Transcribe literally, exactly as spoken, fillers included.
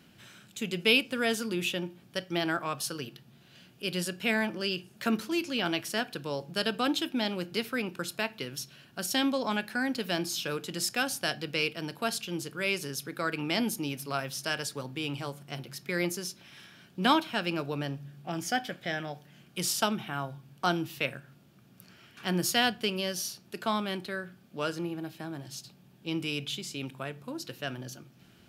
to debate the resolution that men are obsolete. It is apparently completely unacceptable that a bunch of men with differing perspectives assemble on a current events show to discuss that debate and the questions it raises regarding men's needs, lives, status, well-being, health, and experiences. Not having a woman on such a panel is somehow unfair. And the sad thing is, the commenter wasn't even a feminist. Indeed, she seemed quite opposed to feminism.